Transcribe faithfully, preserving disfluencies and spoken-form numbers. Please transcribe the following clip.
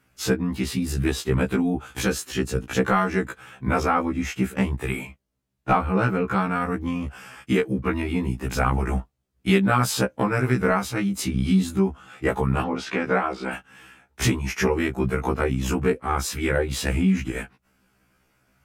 sedm tisíc dvě stě metrů přes třicet překážek na závodišti v Aintree. Tahle velká národní je úplně jiný typ závodu. Jedná se o nervy drásající jízdu jako na horské dráze, při níž člověku drkotají zuby a svírají se hýždě.